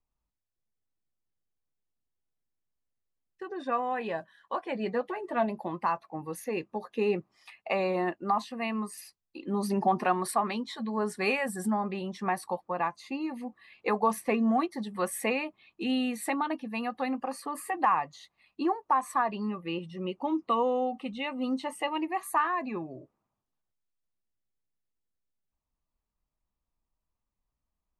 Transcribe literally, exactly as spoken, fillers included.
Tudo jóia. Ô, querida, eu tô entrando em contato com você porque é, nós tivemos, nos encontramos somente duas vezes num ambiente mais corporativo. Eu gostei muito de você e semana que vem eu tô indo para sua cidade. E um passarinho verde me contou que dia vinte é seu aniversário.